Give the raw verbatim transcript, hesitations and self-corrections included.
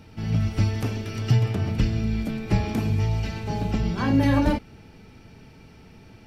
Ma mère